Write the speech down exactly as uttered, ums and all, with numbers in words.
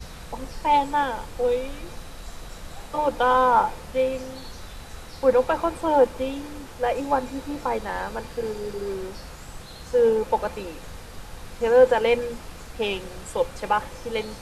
โอ้ยแฟนอ่ะโอ้ยสุดอ่ะจริงอุ๋ยต้องไปคอนเสิร์ตจริงและอีกวันที่พี่ไปนะมันคือคือปกติเทเลอร์จะเล่นเพลงสดใช่ปะที่เล่น